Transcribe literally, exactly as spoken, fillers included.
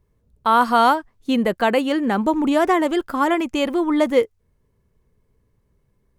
ஆஹா! இந்த கடையில் நம்ப முடியாத அளவில் காலணி தேர்வு உள்ளது